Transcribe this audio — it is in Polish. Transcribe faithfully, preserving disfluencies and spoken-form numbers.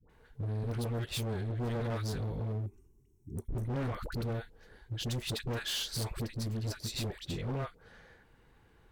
Rozmawialiśmy wiele razy o, o problemach, które rzeczywiście też są w tej cywilizacji śmierci. Ona